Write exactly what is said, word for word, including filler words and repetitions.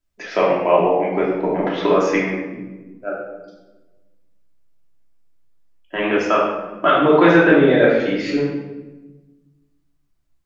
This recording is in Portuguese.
de São Paulo, alguma coisa com uma pessoa assim. É engraçado. Mano, uma coisa também era fixe.